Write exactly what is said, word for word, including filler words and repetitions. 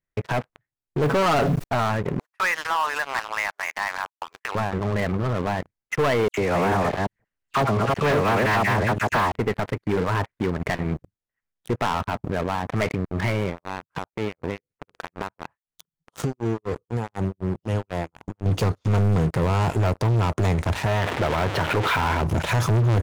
ครับแล้วก็อ่าช่วยเล่าเรื่องงานโรงแรมหน่อยได้ไหมครับผมถือว่าโรงแรมมันก็แบบว่าช่วยแบบว่าเขาของเขาช่วยแบบว่างานการทำทักษะที่เป็นทักษะสกิลหรือว่าฮาร์ดสกิลเหมือนกันหรือเปล่าครับแบบว่าทำไมถึงให้ว่าคาเฟ่เล่นกันมากกว่าคืองานในโรงแรมมันจะมันเหมือนกับว่าเราต้องรับแรงกระแทกแบบว่าจากลูกค้าครับถ้าเขาไม่พอ